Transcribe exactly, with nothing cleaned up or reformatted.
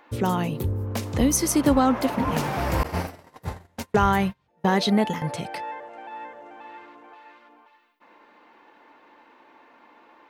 Fly, those who see the world differently. Fly, Virgin Atlantic.